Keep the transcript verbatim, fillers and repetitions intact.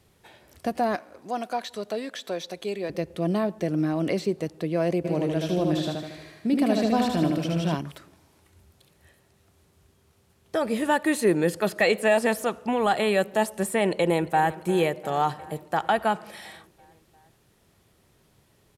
Tätä vuonna kaksituhattayksitoista kirjoitettua näytelmää on esitetty jo eri puolilla Suomessa. Minkälaisen vastaanoton se on saanut? Tämä onkin hyvä kysymys, koska itse asiassa mulla ei ole tästä sen enempää tietoa, että aika